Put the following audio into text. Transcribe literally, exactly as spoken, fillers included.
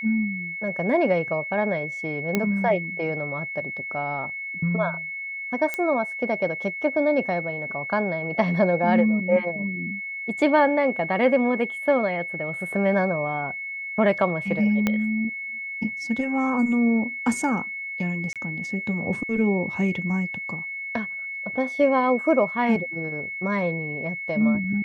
うん。なんか何がいいかわからないし、めんうどくさいってん。いうのもあったりとか、まあ、うん。探すのは好きだけど、結局何買えばいいのかわかんないみたいなのうがあるので、ん。うん。一番なんか誰でもできそうなやつでおすすめなのは、それかもしえれないです。ー、え、それは、あの、朝やるんですかね？それともお風呂入る前とか。あ、私はお風呂入はい。る前にやってうんます。